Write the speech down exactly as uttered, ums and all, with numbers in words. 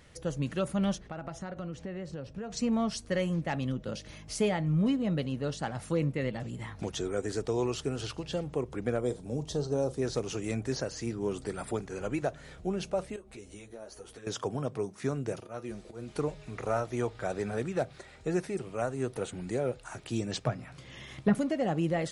estos micrófonos para pasar con ustedes los próximos treinta minutos. Sean muy bienvenidos a La Fuente de la Vida. Muchas gracias a todos los que nos escuchan por primera vez. Muchas gracias a los oyentes asiduos de La Fuente de la Vida, un espacio que llega hasta ustedes como una producción de Radio Encuentro, Radio Cadena de Vida, es decir, Radio Transmundial aquí en España. La Fuente de la Vida es